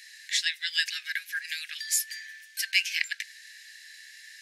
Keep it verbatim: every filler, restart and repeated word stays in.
Actually really love it over noodles. It's a big hit with the